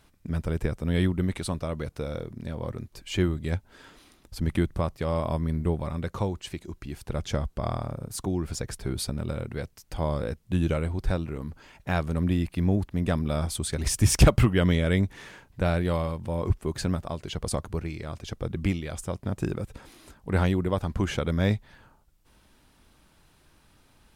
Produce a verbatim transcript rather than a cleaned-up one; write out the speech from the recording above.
mentaliteten. Och jag gjorde mycket sånt arbete när jag var runt tjugo. Som gick ut på att jag av min dåvarande coach fick uppgifter att köpa skor för sex tusen eller du vet, ta ett dyrare hotellrum. Även om det gick emot min gamla socialistiska programmering där jag var uppvuxen med att alltid köpa saker på rea, alltid köpa det billigaste alternativet. Och det han gjorde var att han pushade mig.